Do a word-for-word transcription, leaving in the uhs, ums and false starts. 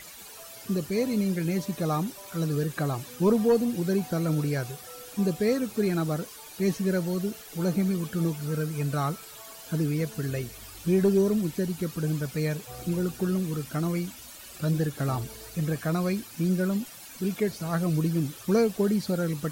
இந்த பெயரை நீங்கள் நேசிக்கலாம் அல்லது வெறுக்கலாம், ஒருபோதும் உதறி தள்ள முடியாது. இந்த பெயருக்குரிய நபர் பேசுகிற போது உலகமே உற்று நோக்குகிறது என்றால் அது வியப்பில்லை. வீடுதோறும் உச்சரிக்கப்படுகின்ற பெயர் உங்களுக்குள்ளும் ஒரு கனவை தந்திருக்கலாம். என்ற கனவை நீங்களும் பில்கேட்ஸ் ஆக முடியும், உலக கோடீஸ்வரர்கள்